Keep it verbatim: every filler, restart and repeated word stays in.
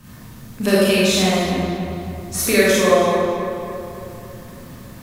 vocation, spiritual,